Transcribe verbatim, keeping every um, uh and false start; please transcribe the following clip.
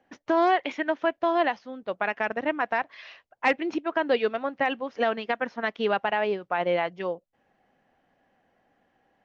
todo, ese no fue todo el asunto. Para acabar de rematar, al principio cuando yo me monté al bus, la única persona que iba para Valledupar era yo.